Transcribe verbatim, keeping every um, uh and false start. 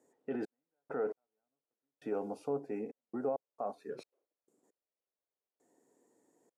It is named after Ottaviano Fabrizio Mossotti and Rudolf Clausius.